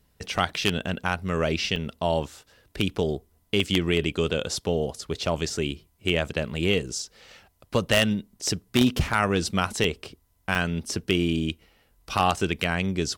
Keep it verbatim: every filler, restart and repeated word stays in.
attraction and admiration of people if you're really good at a sport, which obviously he evidently is. But then to be charismatic and to be part of the gang as